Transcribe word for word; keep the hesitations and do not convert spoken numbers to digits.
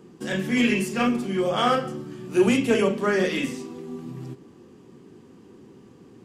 and feelings come to your heart, the weaker your prayer is.